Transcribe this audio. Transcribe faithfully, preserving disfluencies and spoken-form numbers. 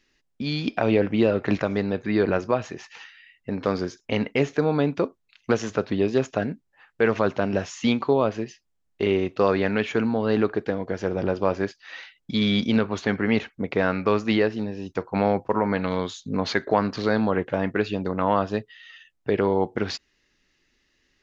y había olvidado que él también me pidió las bases. Entonces, en este momento, las estatuillas ya están, pero faltan las cinco bases. Eh, todavía no he hecho el modelo que tengo que hacer de las bases y, y no he puesto a imprimir. Me quedan dos días y necesito como por lo menos, no sé cuánto se demore cada impresión de una base, pero, pero